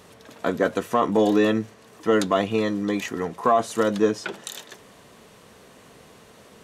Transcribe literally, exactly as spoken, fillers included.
I've got the front bolt in, threaded by hand, make sure we don't cross thread this.